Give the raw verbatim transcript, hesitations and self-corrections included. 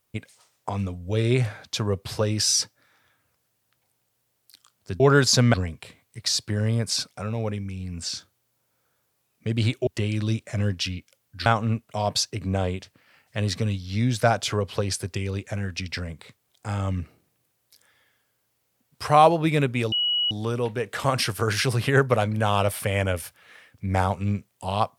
on the way to replace the ordered some drink experience. I don't know what he means. Maybe he daily energy Mountain Ops Ignite, and he's going to use that to replace the daily energy drink. Um, probably going to be a little bit controversial here, but I'm not a fan of Mountain Op